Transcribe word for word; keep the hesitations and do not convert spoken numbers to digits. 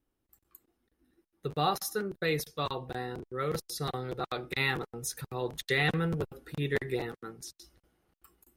The Boston baseball band wrote a song about gammons called "Jammin' with Peter Gammons".